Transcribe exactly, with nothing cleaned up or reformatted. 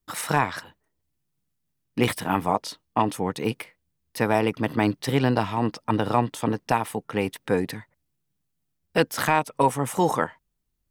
vragen. Ligt eraan wat, antwoord ik, terwijl ik met mijn trillende hand aan de rand van het tafelkleed peuter. Het gaat over vroeger.